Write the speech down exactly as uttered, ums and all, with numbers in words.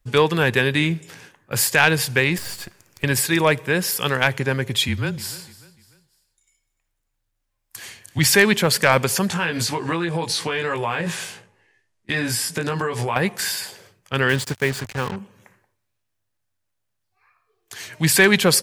build an identity, a status based in a city like this on our academic achievements? We say we trust God, but sometimes what really holds sway in our life is the number of likes on our InstaFace account. We say we trust